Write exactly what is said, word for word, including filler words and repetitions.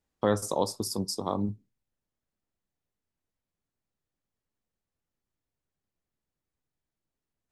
teuerste Ausrüstung zu haben.